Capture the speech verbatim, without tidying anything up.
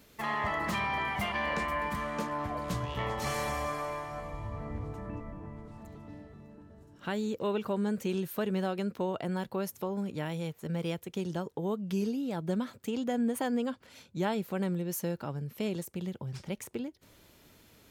Hei og velkommen til formiddagen på N R K Østfold. Jeg heter Merete Kildahl og gleder meg til denne sendinga. Jeg får nemlig besøk av en felespiller og en trekkspiller.